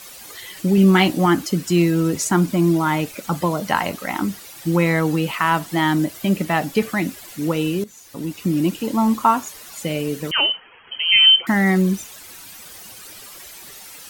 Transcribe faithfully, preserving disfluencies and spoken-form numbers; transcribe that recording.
we might want to do something like a bullet diagram where we have them think about different ways we communicate loan costs, say the terms,